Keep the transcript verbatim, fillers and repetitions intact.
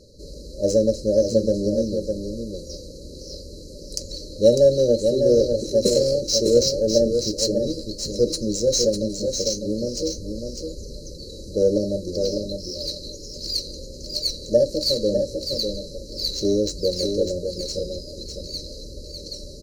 אז אנחנו מדמיינים את זה. ואין לנו אפילו חשב שיש עולם חיצוני, חוץ מזה שאנחנו חושבים על זה בעולם הדירה. לאף אחד אין שיש באמת עולם חיצוני.